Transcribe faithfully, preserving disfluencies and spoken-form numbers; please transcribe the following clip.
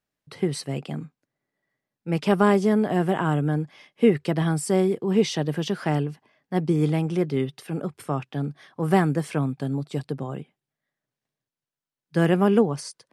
husväggen. Med kavajen över armen hukade han sig och hyschade för sig själv när bilen gled ut från uppfarten och vände fronten mot Göteborg. Dörren var låst